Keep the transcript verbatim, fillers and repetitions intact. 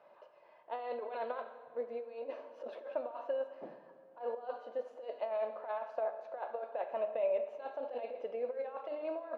And when I'm not reviewing subscription boxes, I love to just sit and craft, scrapbook, that kind of thing. It's not something I get to do very often anymore,